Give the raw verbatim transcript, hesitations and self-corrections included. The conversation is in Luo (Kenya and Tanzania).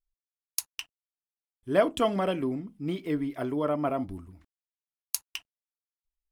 Lew tong' maralum ni e wi aluora marambulu.